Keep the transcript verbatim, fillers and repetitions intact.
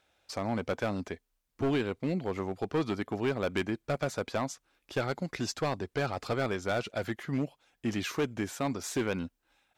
concernant les paternités. Pour y répondre, je vous propose de découvrir la B D Papa Sapiens, qui raconte l'histoire des pères à travers les âges avec humour et les chouettes dessins de Sévanie.